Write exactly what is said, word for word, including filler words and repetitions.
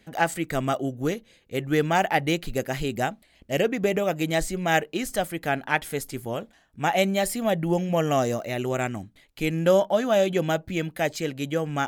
Afrika ma Ugwe e dwe mar adek higa ka higa, Nairobi bedo ga gi nyasi mar East African Art Festival, ma en nyasi maduong' moloyo e alworano, kendo oywayo joma piem kaachiel gi joma